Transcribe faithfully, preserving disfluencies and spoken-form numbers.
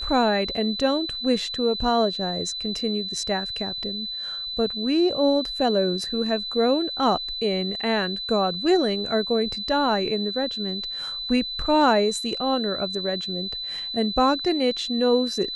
pride and don't wish to apologize," continued the staff captain. "But we old fellows who have grown up in and, God willing, are going to die in the regiment, we prize the honor of the regiment, and Bogdanitch knows it